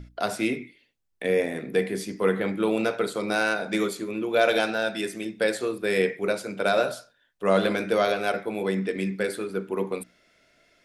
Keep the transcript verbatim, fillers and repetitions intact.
así, eh, de que si, por ejemplo, una persona, digo, si un lugar gana diez mil pesos de puras entradas, probablemente va a ganar como veinte mil pesos de puro consumo.